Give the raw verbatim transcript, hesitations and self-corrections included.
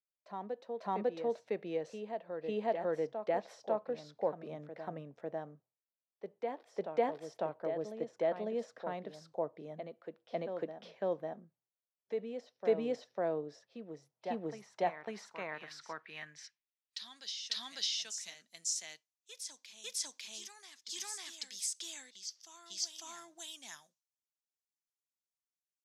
Tomba told, Tomba Phibius, told Phibius he had heard a, he had heard a Deathstalker scorpion coming for them. The Deathstalker, the Deathstalker was the deadliest kind of scorpion, and it could kill, and it could them. kill them. Phibius froze. Phibius froze. He was deathly, he was deathly scared, scared of scorpions. Tomba shook, Tomba him, shook and him and said, "It's okay. It's okay. You don't have to. You be don't scared. have to be scared. He's far He's away. He's far now. away now."